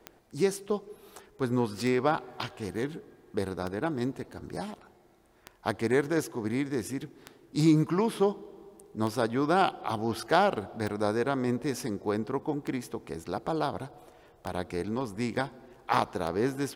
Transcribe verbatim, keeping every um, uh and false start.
Y esto pues nos lleva a querer verdaderamente cambiar, a querer descubrir, decir, e incluso nos ayuda a buscar verdaderamente ese encuentro con Cristo, que es la palabra, para que Él nos diga a través de su